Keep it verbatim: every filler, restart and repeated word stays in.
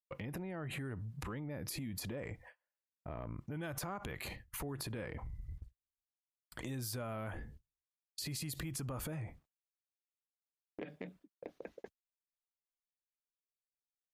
Anthony and I are here to bring that to you today. Um, and that topic for today is uh, Cece's Pizza Buffet.